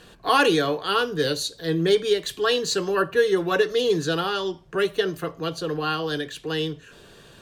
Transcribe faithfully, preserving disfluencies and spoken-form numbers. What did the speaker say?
audio on this and maybe explain some more to you what it means. And I'll break in from once in a while and explain